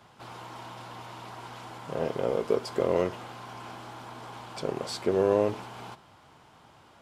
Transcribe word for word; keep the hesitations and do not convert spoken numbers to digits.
Alright, now that that's going, turn my skimmer on.